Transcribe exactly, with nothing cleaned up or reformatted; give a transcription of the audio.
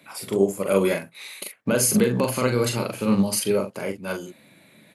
حسيته over أوي يعني، بس بقيت بقى أتفرّج يا باشا على الأفلام المصري بقى بتاعتنا ال